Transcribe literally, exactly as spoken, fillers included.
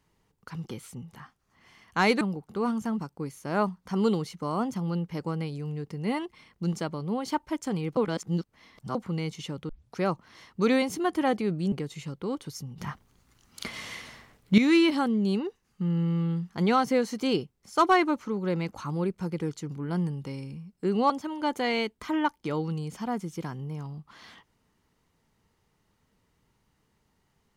함께했습니다. 아이돌 선곡도 항상 받고 있어요. 단문 오십 원, 장문 백 원의 이용료 드는 문자번호 샵 팔공공일 번으로 보내주셔도 좋고요. 무료인 스마트 라디오 미니 남겨주셔도 좋습니다. 류희현님, 음, 안녕하세요 수디. 서바이벌 프로그램에 과몰입하게 될 줄 몰랐는데 응원 참가자의 탈락 여운이 사라지질 않네요.